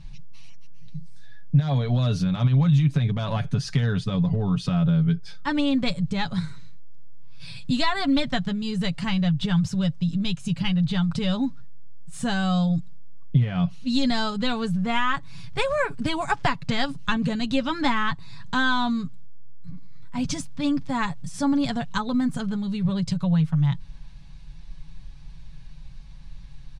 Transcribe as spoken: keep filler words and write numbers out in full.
No, it wasn't. I mean, what did you think about like the scares though, the horror side of it? I mean, the, de- you got to admit that the music kind of jumps with the makes you kind of jump too. So, yeah, you know, there was that. They were they were effective. I'm gonna give them that. Um, I just think that so many other elements of the movie really took away from it.